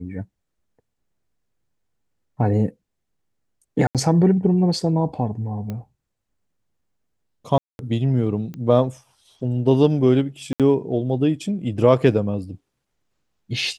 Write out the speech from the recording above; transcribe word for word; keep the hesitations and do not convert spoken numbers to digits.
diyeceğim. Hani ya sen böyle bir durumda mesela ne yapardın abi? Bilmiyorum. Ben Funda'nın böyle bir kişiliği olmadığı için idrak edemezdim. İşte